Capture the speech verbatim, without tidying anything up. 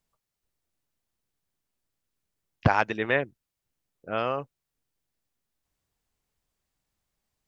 بتاع عادل امام. اه.